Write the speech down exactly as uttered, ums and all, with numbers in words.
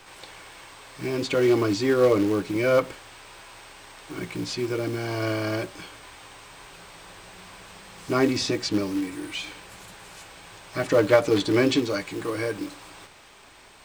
And starting on my zero and working up, I can see that I'm at ninety-six millimeters. After I've got those dimensions, I can go ahead and